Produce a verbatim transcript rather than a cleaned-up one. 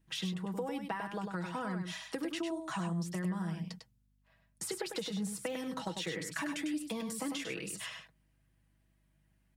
To avoid bad luck or harm, the ritual calms their mind. Superstitions span cultures, countries, and centuries.